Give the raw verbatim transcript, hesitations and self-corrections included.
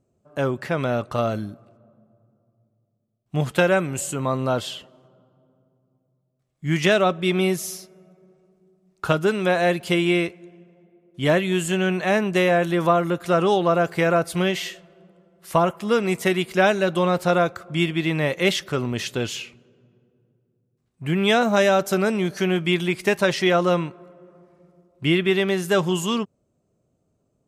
ev kema kal. Muhterem Müslümanlar, Yüce Rabbimiz, kadın ve erkeği yeryüzünün en değerli varlıkları olarak yaratmış, farklı niteliklerle donatarak birbirine eş kılmıştır. Dünya hayatının yükünü birlikte taşıyalım, birbirimizde huzur